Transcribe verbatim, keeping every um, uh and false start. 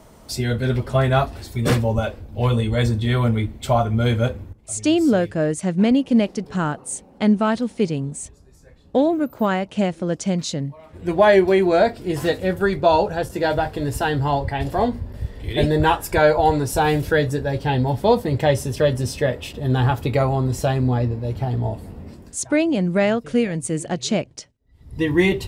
So here a bit of a clean up because we leave all that oily residue and we try to move it. Steam locos have many connected parts and vital fittings. All require careful attention. The way we work is that every bolt has to go back in the same hole it came from. Beauty. And the nuts go on the same threads that they came off of in case the threads are stretched, and they have to go on the same way that they came off. Spring and rail clearances are checked. The rear